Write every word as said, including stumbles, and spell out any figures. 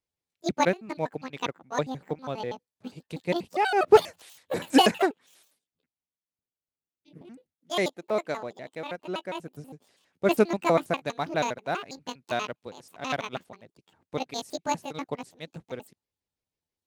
Y por eso intento comunicar con vos, y es como de, ¿qué qué querés que haga, pues? Ujú. Ey, te toca, pues, ya quebraste la cabeza, entonces, por eso nunca va a ser de más, la verdad, intentar, pues, agarrar la fonética, porque sí puedes tener los conocimientos, pero sí